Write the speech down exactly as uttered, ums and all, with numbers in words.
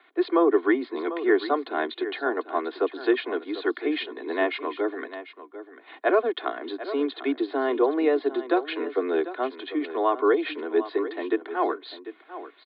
This mode of reasoning appears sometimes to turn upon the supposition of usurpation in the national government. At other times, it seems to be designed only as a deduction from the constitutional operation of its intended powers.